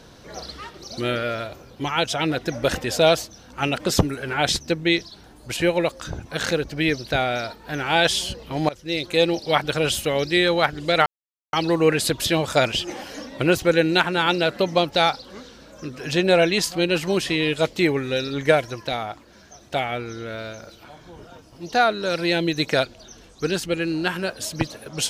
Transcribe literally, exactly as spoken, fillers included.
ما ما عادش عندنا طب اختصاص، عندنا قسم الانعاش الطبي باش يغلق اخر طبيب نتاع انعاش، هما اثنين كانوا، واحد خرج السعوديه وواحد البارح عملوا له ريسبسيون خارج. بالنسبه لنا احنا عندنا طب نتاع جينيراليست ما ينجموش يغطيوا الجارد نتاع نتاع نتاع الريان ميديكال. بالنسبه لنا احنا باش